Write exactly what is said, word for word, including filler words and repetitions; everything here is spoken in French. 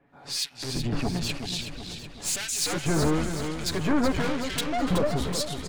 Ça, c'est ce que Dieu veut. Ce que Dieu veut,